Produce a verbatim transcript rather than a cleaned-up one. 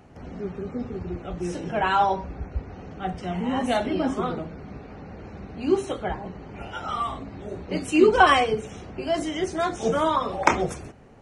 सकड़ाओ। अच्छा you सकड़ाओ। It's you guys. You guys are just not strong.